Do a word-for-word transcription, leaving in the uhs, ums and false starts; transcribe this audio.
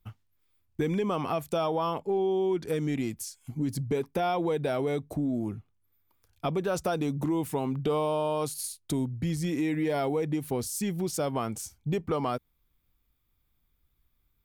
Dem name am after one old emirate with better weather wey cool. Abuja start dey grow from dust to busy area wey dey for civil servants, diplomats,